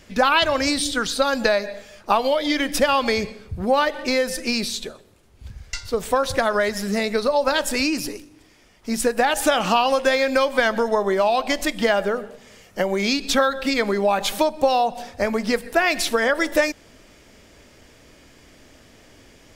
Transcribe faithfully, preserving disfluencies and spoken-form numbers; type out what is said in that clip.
died on Easter Sunday. I want you to tell me, what is Easter? So the first guy raises his hand and goes, oh, that's easy. He said, that's that holiday in November where we all get together and we eat turkey and we watch football and we give thanks for everything.